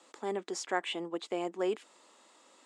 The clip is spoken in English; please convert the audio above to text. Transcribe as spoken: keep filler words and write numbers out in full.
plan of destruction which they had laid